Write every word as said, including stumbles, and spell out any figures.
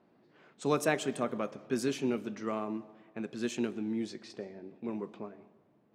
So let's actually talk about the position of the drum and the position of the music stand when we're playing.